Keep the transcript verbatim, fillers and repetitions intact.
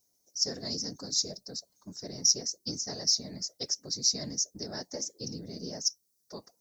Se organizan conciertos, conferencias, instalaciones, exposiciones, debates y librerías pop.